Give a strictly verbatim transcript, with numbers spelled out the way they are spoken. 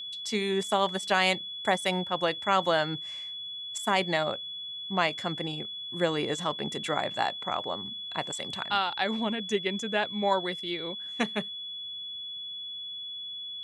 to solve this giant pressing public problem. Side note, my company really is helping to drive that problem at the same time. Uh, I want to dig into that more with you.